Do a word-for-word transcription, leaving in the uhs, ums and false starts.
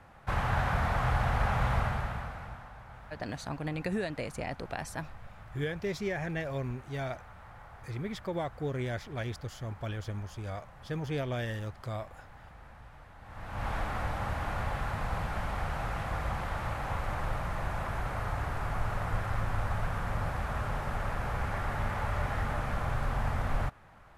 Käytännössä onko ne niin kuin hyönteisiä etupäässä? Hyönteisiähän ne on, ja esimerkiksi kovakuoriaislajistossa on paljon semmoisia semmoisia lajeja, jotka